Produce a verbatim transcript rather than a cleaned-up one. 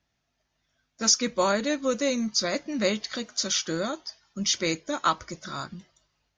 Das Gebäude wurde im Zweiten Weltkrieg zerstört und später abgetragen.